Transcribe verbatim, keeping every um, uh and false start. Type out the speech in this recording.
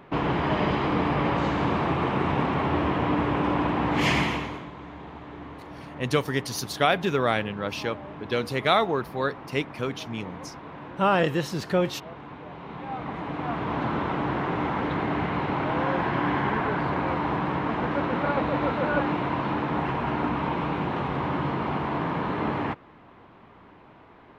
And don't forget to subscribe to the Ryan and Rush Show, but don't take our word for it. Take Coach Nealon's. Hi, this is Coach.